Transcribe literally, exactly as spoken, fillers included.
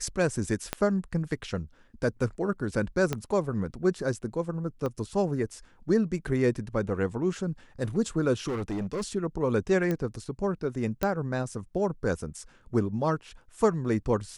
expresses its firm conviction that the workers' and peasants' government, which as the government of the Soviets, will be created by the revolution, and which will assure the industrial proletariat of the support of the entire mass of poor peasants, will march firmly towards